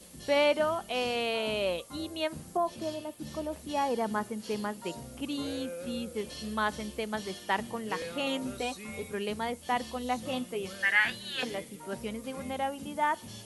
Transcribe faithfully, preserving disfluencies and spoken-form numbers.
Pero, eh, y mi enfoque de la psicología era más en temas de crisis, es más en temas de estar con la gente. El problema de estar con la gente y estar ahí en las situaciones de vulnerabilidad